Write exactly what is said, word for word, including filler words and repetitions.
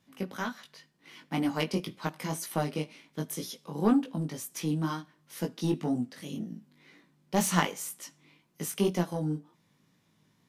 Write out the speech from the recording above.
gebracht. Meine heutige Podcast-Folge wird sich rund um das Thema Vergebung drehen. Das heißt, es geht darum,